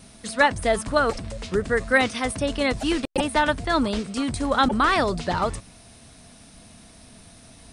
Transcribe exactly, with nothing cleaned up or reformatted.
rep says, quote, Rupert Grint has taken a few days out of filming due to a mild bout